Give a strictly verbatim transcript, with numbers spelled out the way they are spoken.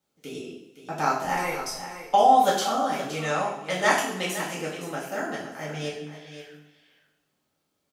about that all the time, you know? And that's what makes me think of Uma Thurman. I mean,